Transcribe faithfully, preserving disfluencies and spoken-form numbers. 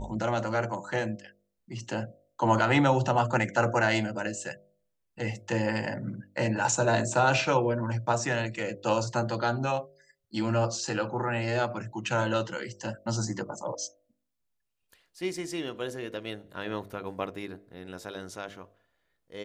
o juntarme a tocar con gente, ¿viste? Como que a mí me gusta más conectar por ahí, me parece. Este, en la sala de ensayo o en un espacio en el que todos están tocando y uno se le ocurre una idea por escuchar al otro, ¿viste? No sé si te pasa a vos. Sí, sí, sí, me parece que también a mí me gusta compartir en la sala de ensayo.